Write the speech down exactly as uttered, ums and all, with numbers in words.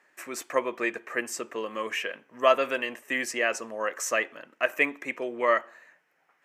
was probably the principal emotion, rather than enthusiasm or excitement. I think people were